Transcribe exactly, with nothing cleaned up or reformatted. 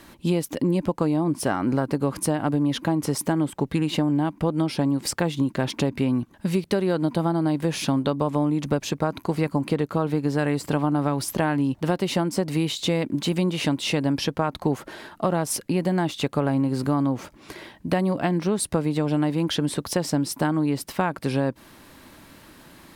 jest niepokojąca, dlatego chcę, aby mieszkańcy stanu skupili się na podnoszeniu wskaźnika szczepień. W Wiktorii odnotowano najwyższą dobową liczbę przypadków, jaką kiedykolwiek zarejestrowano w Australii. dwa tysiące dwieście dziewięćdziesiąt siedem przypadków oraz jedenaście kolejnych zgonów. Daniel Andrews powiedział, że największym sukcesem stanu jest fakt, że